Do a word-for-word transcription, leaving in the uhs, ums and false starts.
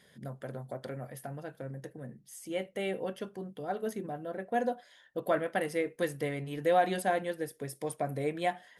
no, perdón, cuatro no, estamos actualmente como en siete ocho punto algo, si mal no recuerdo, lo cual me parece pues de venir de varios años después post pandemia